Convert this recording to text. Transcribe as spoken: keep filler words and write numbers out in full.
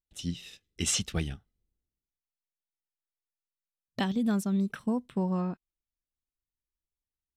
actif et citoyen. Parler dans un micro pour euh,